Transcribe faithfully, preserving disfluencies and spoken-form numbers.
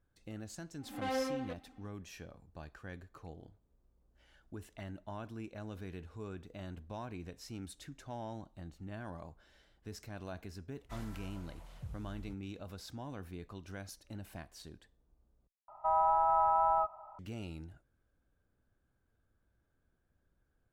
In a sentence from C net Roadshow by Craig Cole. With an oddly elevated hood and body that seems too tall and narrow, this Cadillac is a bit ungainly, reminding me of a smaller vehicle dressed in a fat suit. Gain